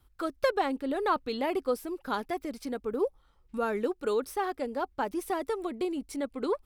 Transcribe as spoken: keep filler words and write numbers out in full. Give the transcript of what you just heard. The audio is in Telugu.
కొత్త బ్యాంకులో నా పిల్లాడి కోసం ఖాతా తెరిచినప్పుడు, వాళ్ళు ప్రోత్సాహకంగా పది శాతం వడ్డీని ఇచ్చినప్పుడు